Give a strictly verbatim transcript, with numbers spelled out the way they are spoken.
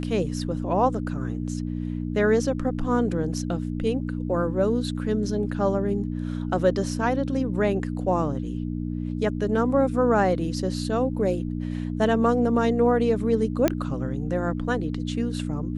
case with all the kinds, there is a preponderance of pink or rose-crimson coloring of a decidedly rank quality, yet the number of varieties is so great that among the minority of really good coloring there are plenty to choose from.